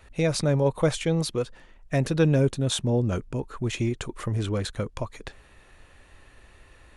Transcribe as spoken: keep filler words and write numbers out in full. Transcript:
He asked no more questions, but entered a note in a small notebook which he took from his waistcoat pocket.